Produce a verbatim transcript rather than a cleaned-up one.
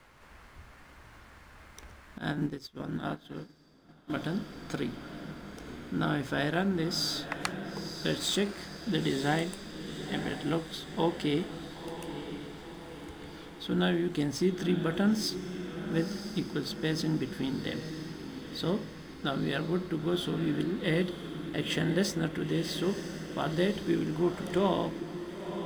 and this one also button three. Now if I run this, let's check the design if it looks okay. So now you can see three buttons with equal space in between them. So now we are good to go. So we will add action listener to this. So for that we will go to top